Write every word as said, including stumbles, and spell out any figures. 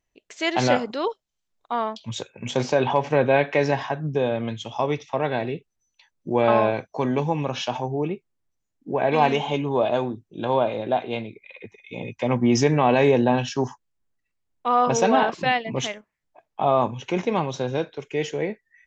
كتير انا شاهدوه. اه. مس- مسلسل الحفرة ده كذا حد من صحابي اتفرج عليه، اه. وكلهم رشحوه لي وقالوا عليه امم. حلو قوي، اللي هو لا يعني، يعني كانوا بيزنوا عليا اللي انا اشوفه. اه، بس هو انا فعلا مش حلو. اه مشكلتي مع المسلسلات التركية شوية،